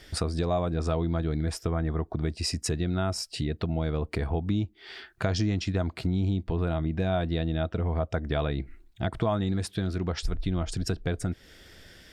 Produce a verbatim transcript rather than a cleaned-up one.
sa vzdelávať a zaujímať o investovanie v roku dvetisícsedemnásť. Je to moje veľké hobby. Každý deň čítam knihy, pozerám videá, dianie na trhoch a tak ďalej. Aktuálne investujem zhruba štvrtinu až tridsať percent